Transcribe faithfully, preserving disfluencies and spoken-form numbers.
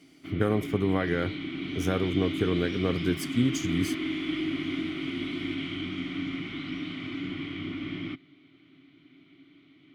biorąc pod uwagę zarówno kierunek nordycki, czyli